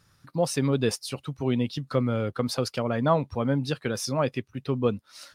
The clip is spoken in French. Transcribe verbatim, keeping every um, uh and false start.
C'est modeste, surtout pour une équipe comme, euh, comme South Carolina. On pourrait même dire que la saison a été plutôt bonne.